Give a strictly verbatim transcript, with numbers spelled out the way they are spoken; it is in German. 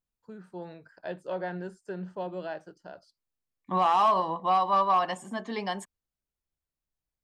Prüfung als Organistin vorbereitet hat. Wow, wow, wow, wow. Das ist natürlich ein ganz